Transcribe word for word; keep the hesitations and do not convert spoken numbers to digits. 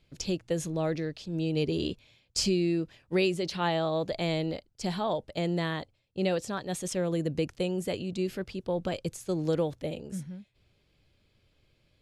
take this larger community to raise a child and to help. And that, you know, it's not necessarily the big things that you do for people, but it's the little things. Mm-hmm.